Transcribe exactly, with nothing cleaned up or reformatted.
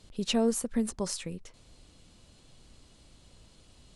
He chose the principal street.